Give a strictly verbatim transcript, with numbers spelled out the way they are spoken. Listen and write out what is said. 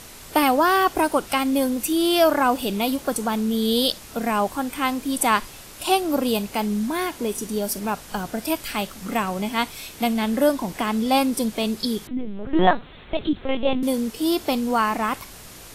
แต่ว่าปรากฏการณ์หนึ่งที่เราเห็นในยุคปัจจุบันนี้เราค่อนข้างที่จะเข่งเรียนกันมากเลยทีเดียวสำหรับประเทศไทยของเรานะคะดังนั้นเรื่องของการเล่นจึงเป็นอีกหนึ่งเรื่องเป็นอีกประเด็นหนึ่งที่เป็นวาระ